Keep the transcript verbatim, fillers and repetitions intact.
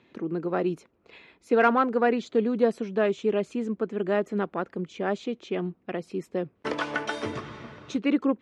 Трудно говорить. Североман говорит, что люди, осуждающие расизм, подвергаются нападкам чаще, чем расисты. Четыре крупные